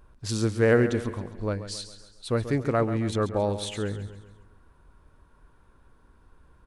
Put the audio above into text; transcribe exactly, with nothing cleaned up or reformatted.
This is a very difficult place, so I think that I will use our ball of string.